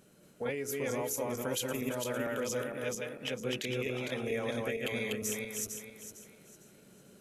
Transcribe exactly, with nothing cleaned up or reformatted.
Waze was also the first female to represent Djibouti in the Olympic Games.